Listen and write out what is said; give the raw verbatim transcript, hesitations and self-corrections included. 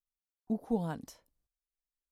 ukurant.